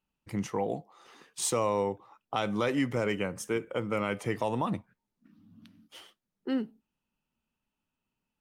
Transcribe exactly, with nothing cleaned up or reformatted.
control. So I'd let you bet against it, and then I'd take all the money. Mm.